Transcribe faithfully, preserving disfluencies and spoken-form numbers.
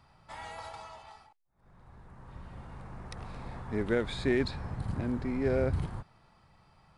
Here we have Sid and the uh,